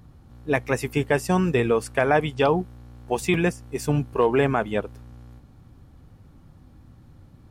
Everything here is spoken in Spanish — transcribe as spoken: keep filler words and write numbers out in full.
La clasificación de los Calabi-Yau posibles es un problema abierto.